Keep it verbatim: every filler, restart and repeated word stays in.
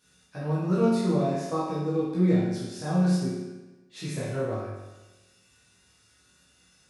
And when Little Two Eyes thought that Little Three Eyes was sound asleep, she said her bye.